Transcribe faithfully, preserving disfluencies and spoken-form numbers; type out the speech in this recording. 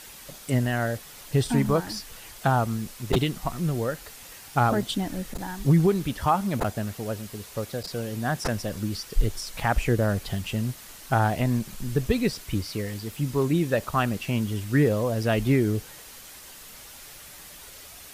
in our history uh-huh. books. Um, they didn't harm the work. Um, Fortunately for them. We wouldn't be talking about them if it wasn't for this protest. So in that sense, at least, it's captured our attention. Uh, and the biggest piece here is if you believe that climate change is real, as I do,